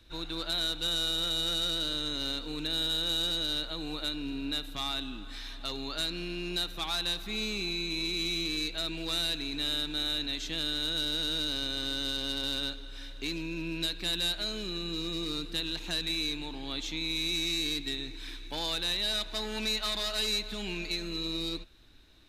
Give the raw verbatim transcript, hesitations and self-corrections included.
يعبد آباؤنا أو أن نفعل أو أن نفعل في أموالنا ما نشاء إنك لأنت الحليم الرشيد. قال يا قوم أرأيتم إن